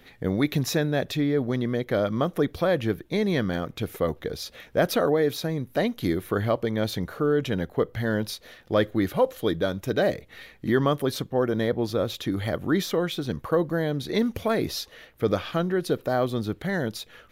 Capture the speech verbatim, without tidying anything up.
And we can send that to you when you make a monthly pledge of any amount to Focus. That's our way of saying thank you for helping us encourage and equip parents like we've hopefully done today. Your monthly support enables us to have resources and programs in place for the hundreds of thousands of parents